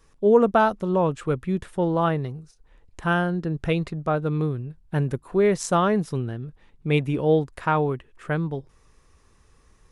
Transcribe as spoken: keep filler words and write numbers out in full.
All about the lodge were beautiful linings, tanned and painted by the moon, and the queer signs on them made the old coward tremble.